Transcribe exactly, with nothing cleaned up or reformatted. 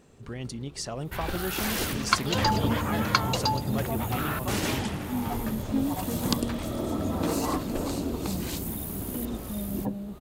Brand's unique selling proposition is significantly higher than someone who might be landing on the